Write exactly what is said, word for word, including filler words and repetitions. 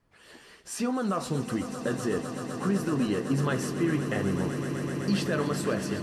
Se eu mandasse um tweet a dizer Chris D'Elia is my spirit animal, isto era uma Suécia.